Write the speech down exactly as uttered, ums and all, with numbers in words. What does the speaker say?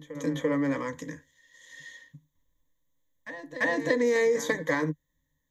Censúrame la máquina. Eh, tenía ahí su encanto.